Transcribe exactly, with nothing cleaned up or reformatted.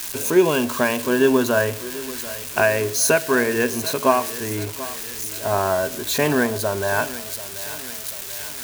The Freeland crank, what I did was I I separated it and took off the uh, the chain rings on that.